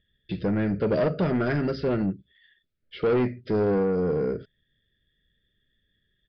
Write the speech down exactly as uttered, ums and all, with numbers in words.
تمام. طب اقطع معاها مثلا شوية آه،